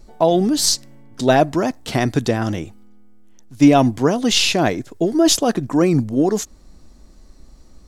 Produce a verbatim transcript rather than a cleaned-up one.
Ulmus glabra camperdowni. The umbrella shape, almost like a green waterfall,